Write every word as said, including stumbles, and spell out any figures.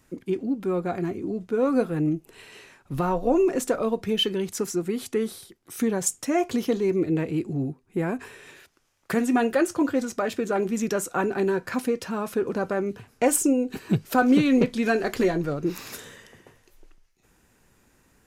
E U-Bürger, einer E U-Bürgerin. Warum ist der Europäische Gerichtshof so wichtig für das tägliche Leben in der E U? Ja? Können Sie mal ein ganz konkretes Beispiel sagen, wie Sie das an einer Kaffeetafel oder beim Essen Familienmitgliedern erklären würden?